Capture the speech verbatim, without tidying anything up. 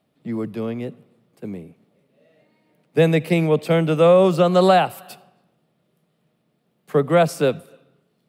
You are doing it to me. Then the king will turn to those on the left, progressive,